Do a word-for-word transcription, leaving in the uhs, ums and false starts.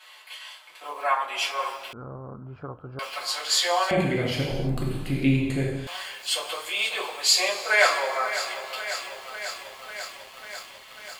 il programma di Ciolotto Giochi, terza versione, vi lascerò comunque tutti i link sotto il video come sempre. Allora